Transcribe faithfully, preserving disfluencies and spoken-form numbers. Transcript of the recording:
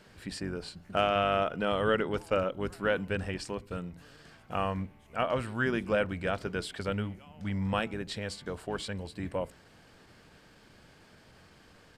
if you see this. Uh, no, I wrote it with uh, with Rhett and Ben Hayslip, and um, I, I was really glad we got to this because I knew we might get a chance to go four singles deep off.